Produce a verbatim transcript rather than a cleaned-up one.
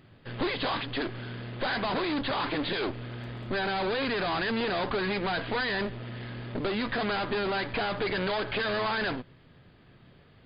Who are you talking to? Fireball, who are you talking to? Man, I waited on him, you know, because he's my friend. But you come out there like copying in North Carolina.